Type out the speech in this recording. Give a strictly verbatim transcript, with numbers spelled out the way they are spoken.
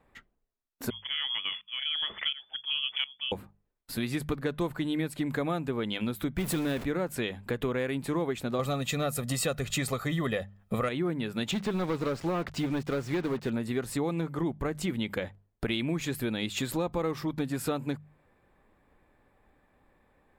В связи с подготовкой немецким командованием наступительной операции, которая ориентировочно должна начинаться в десятых числах июля, в районе значительно возросла активность разведывательно-диверсионных групп противника, преимущественно из числа парашютно-десантных